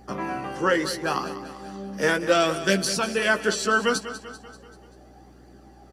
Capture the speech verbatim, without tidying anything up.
Uh, praise God. And uh, then Sunday after service,